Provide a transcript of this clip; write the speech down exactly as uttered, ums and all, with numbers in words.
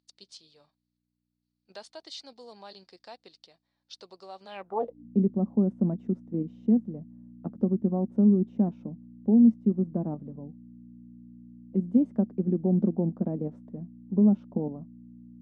спить ее. Достаточно было маленькой капельки, чтобы головная боль или плохое самочувствие исчезли, а кто выпивал целую чашу, полностью выздоравливал. Здесь, как и в любом другом королевстве, была школа.